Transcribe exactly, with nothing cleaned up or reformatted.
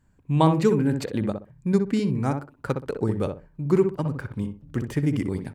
ꯃꯥꯡꯖꯧꯅꯅ ꯆꯠꯂꯤꯕ ꯅꯨꯄꯤ ꯉꯥꯛ ꯈꯛꯇ ꯑꯣꯏꯕ ꯒ꯭ꯔꯨꯞ ꯑꯃꯈꯛꯅꯤ ꯄ꯭ꯔꯤꯊꯤꯕꯤꯒꯤ ꯑꯣꯏꯅ꯫